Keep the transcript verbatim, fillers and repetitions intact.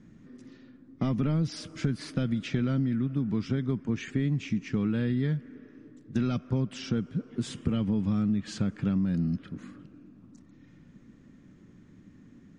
a wraz z przedstawicielami ludu Bożego poświęcić oleje dla potrzeb sprawowanych sakramentów.